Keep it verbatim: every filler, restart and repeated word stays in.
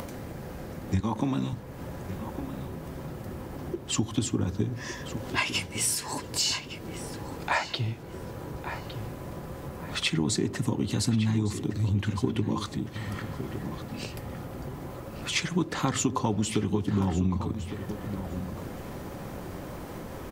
نگاه کن منو. سوخت صورته؟ اگه بسوخت چی؟ اگه اگه چرا واسه اتفاقی که اصلا نیفتاده اینطوری خودتو باختی؟ چرا با ترس و کابوس داری خودتو داغون میکنی؟